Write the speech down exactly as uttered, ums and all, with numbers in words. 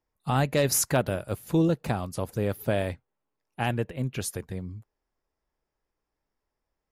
I gave Scudder a full account of the affair, and it interested him.